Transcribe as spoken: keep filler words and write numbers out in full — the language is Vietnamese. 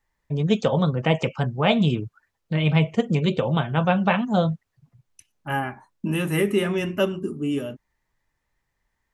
những cái chỗ mà người ta chụp hình quá nhiều, nên em hay thích những cái chỗ mà nó vắng vắng hơn. À, nếu thế thì em yên tâm, tự vì ở